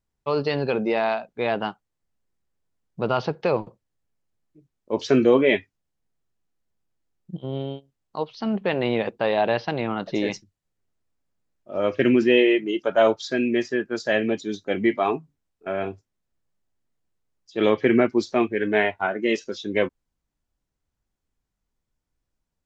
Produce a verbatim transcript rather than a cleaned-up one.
Role change कर दिया गया था। बता सकते हो? ऑप्शन दोगे? ऑप्शन पे नहीं रहता यार, ऐसा नहीं होना अच्छा चाहिए। अच्छा। अ, फिर मुझे नहीं पता, ऑप्शन में से तो शायद मैं चूज कर भी पाऊँ। अ, चलो फिर मैं पूछता हूँ, फिर मैं हार गया इस क्वेश्चन के।